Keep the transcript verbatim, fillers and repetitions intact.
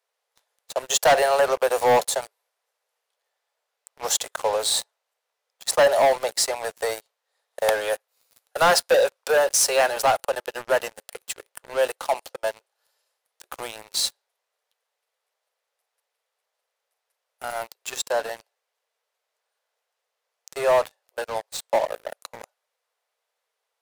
So I'm just adding a little bit of autumn rustic colours, just letting it all mix in with the area. A nice bit of burnt sienna is like putting a bit of red in the picture. It can really complement the greens. And just adding the odd little spot of that colour.